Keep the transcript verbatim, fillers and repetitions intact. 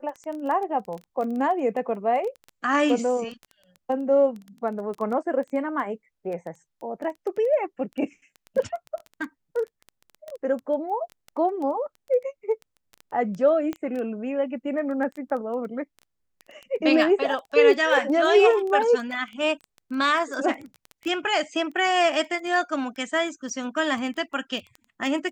relación larga, po, con nadie, ¿te acordáis? Ay, cuando, sí. Cuando, cuando conoce recién a Mike, que esa es otra estupidez, porque... Pero ¿cómo? ¿Cómo? A Joey se le olvida que tienen una cita doble. Venga, dice, pero, pero ya va, Joey es el personaje más, o sea, siempre, siempre he tenido como que esa discusión con la gente, porque hay gente